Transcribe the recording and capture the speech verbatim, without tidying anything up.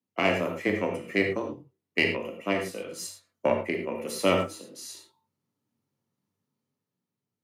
either people to people, people to places, or people to services.